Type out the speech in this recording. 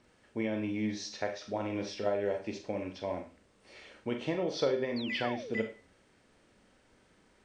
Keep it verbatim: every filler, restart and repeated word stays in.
We only use tax one in Australia at this point in time. We can also then change the